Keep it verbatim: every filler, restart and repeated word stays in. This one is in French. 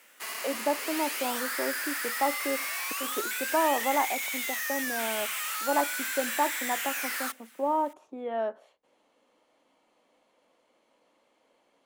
Exactement, c'est un réseau aussi. C'est pas que c'est c'est- c'est pas, voilà, être une personne, heu, voilà, qui s'aime pas, qui n'a pas confiance en soi, qui, heu